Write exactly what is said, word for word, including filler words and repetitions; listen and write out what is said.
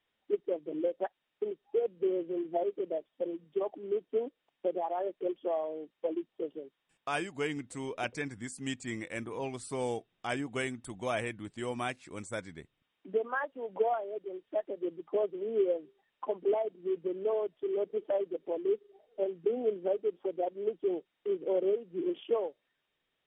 six of the letter. Instead, they invited us for a job meeting at Harare Central Police Station. Are you going to attend this meeting, and also are you going to go ahead with your march on Saturday? The march will go ahead on Saturday because we have complied with the law to notify the police, and being invited for that meeting is already a show.